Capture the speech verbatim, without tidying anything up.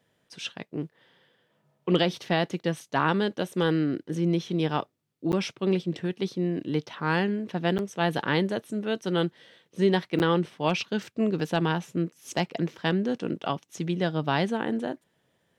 abzuschrecken. Und rechtfertigt das damit, dass man sie nicht in ihrer ursprünglichen tödlichen, letalen Verwendungsweise einsetzen wird, sondern sie nach genauen Vorschriften gewissermaßen zweckentfremdet und auf zivilere Weise einsetzt?